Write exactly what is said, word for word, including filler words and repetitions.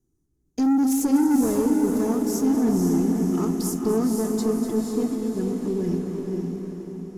In the same way, without ceremony, Up store that took to hid him away.